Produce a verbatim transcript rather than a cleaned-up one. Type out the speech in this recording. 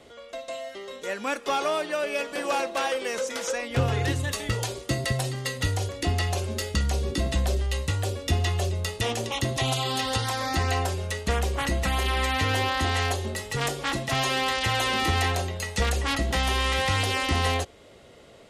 Y el muerto al hoyo y el vivo al baile, sí señor. Regresa el vivo.